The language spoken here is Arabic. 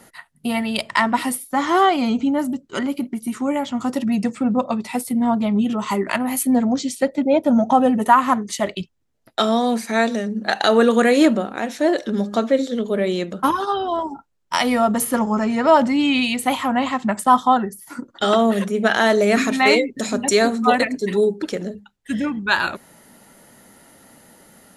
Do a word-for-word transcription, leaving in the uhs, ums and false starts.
يعني انا بحسها، يعني في ناس بتقولك البيتي فور عشان خاطر بيدوب في البق وبتحس ان هو جميل وحلو. انا بحس ان رموش الست ديت المقابل بتاعها الشرقي. اه فعلا، او الغريبة، عارفة المقابل الغريبة. اه ايوه، بس الغريبه دي سايحه ونايحه في نفسها خالص. اه دي بقى اللي هي دي لا حرفيا لا تحطيها في بقك تقارن، تدوب كده. تدوب بقى.